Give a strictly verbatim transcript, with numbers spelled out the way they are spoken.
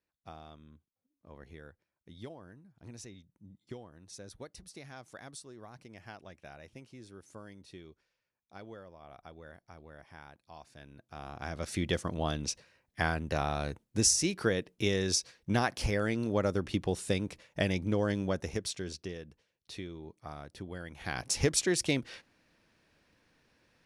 um, over here. Yorn, I'm going to say Yorn, says, what tips do you have for absolutely rocking a hat like that? I think he's referring to, I wear a lot of, I wear, I wear a hat often. Uh, I have a few different ones. And uh, the secret is not caring what other people think and ignoring what the hipsters did to, uh, to wearing hats. Hipsters came...